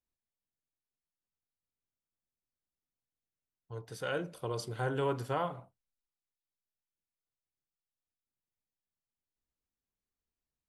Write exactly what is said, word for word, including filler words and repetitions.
وانت سألت خلاص، من هل هو الدفاع؟